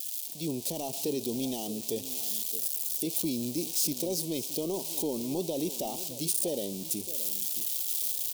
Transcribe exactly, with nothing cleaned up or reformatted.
di un carattere dominante e quindi si trasmettono con modalità differenti.